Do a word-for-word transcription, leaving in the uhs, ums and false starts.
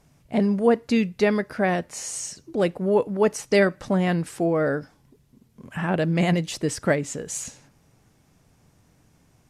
And what do Democrats, like, wh- what's their plan for how to manage this crisis?